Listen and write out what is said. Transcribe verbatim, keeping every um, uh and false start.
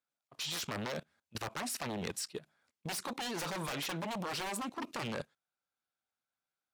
A przecież mamy dwa państwa niemieckie. Biskupi zachowywali się, jakby nie było żelaznej kurtyny.